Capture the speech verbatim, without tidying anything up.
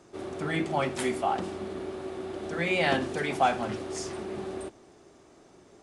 three point three five. three and thirty-five hundredths.